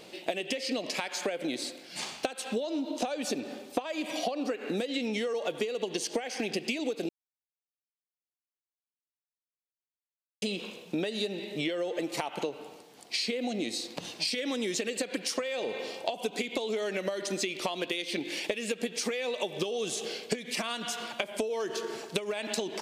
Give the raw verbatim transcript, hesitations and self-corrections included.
in additional tax revenues. That's one thousand five hundred million euro available discretionary to deal with eighty million euro in capital. Shame on you. Shame on you. And it's a betrayal of the people who are in emergency accommodation. It is a betrayal of those who can't afford the rental